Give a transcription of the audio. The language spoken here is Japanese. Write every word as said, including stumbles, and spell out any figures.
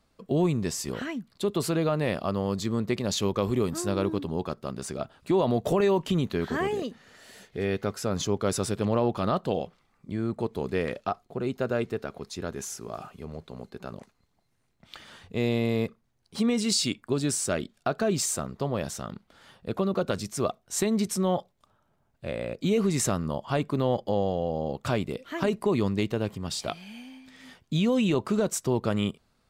多いんですよ、はい、ちょっとそれがねあの自分的な消化不良につながることも多かったんですが、今日はもうこれを機にということで、はい、えー、たくさん紹介させてもらおうかなということで、あ、これいただいてたこちらですわ、読もうと思ってたの、えー、姫路市ごじゅっさい赤石さん、智也さん、えー、この方実は先日の、えー、家藤さんの俳句の回で俳句を読んでいただきました、はい、いよいよくがつとおかに